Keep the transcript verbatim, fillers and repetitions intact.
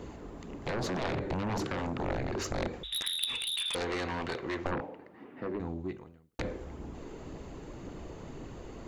That was like almost kind of like it's like early and all that without having a weight on your back.